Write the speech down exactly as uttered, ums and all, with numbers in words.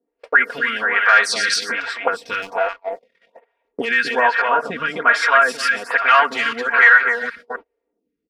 frequently advise use of, but uh, it is welcome. Let's see if I can get my slides, my technology to work here.